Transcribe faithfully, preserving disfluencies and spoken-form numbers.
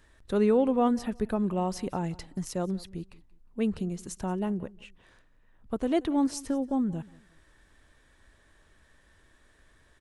till the older ones have become glassy-eyed and seldom speak. Winking is the star language, but the little ones still wonder.